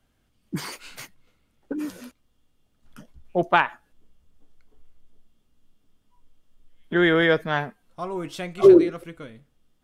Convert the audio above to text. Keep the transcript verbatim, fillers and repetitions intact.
Hoppá! Jó, jó, jött már. Halló, itt senki se dél-afrikai?